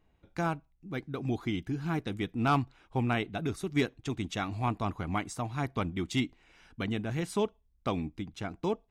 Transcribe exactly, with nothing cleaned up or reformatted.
Ca bệnh đậu mùa khỉ thứ hai tại Việt Nam hôm nay đã được xuất viện trong tình trạng hoàn toàn khỏe mạnh sau hai tuần điều trị. Bệnh nhân đã hết sốt, tổng tình trạng tốt,